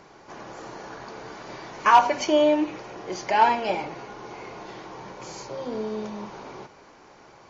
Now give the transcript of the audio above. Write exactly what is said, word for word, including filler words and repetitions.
Alpha team is going in. Let's see.